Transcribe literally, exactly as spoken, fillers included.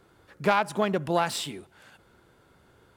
God's going to bless you.